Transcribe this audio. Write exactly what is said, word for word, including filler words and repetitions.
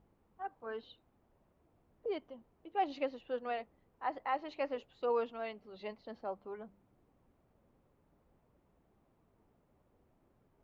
Ah, pois. Podia ter. E tu achas que essas pessoas não eram. ach- Achas que essas pessoas não eram inteligentes nessa altura?